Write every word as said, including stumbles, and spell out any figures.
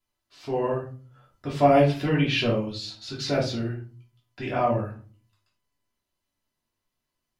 For the five thirty show's successor, The Hour.